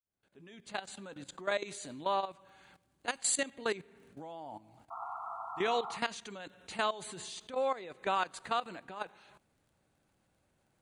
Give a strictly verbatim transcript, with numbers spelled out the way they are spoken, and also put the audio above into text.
The New Testament is grace and love. That's simply wrong. The Old Testament tells the story of God's covenant. God